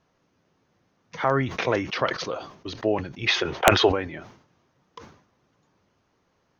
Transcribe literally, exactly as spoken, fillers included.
Harry Clay Trexler was born in Easton, Pennsylvania.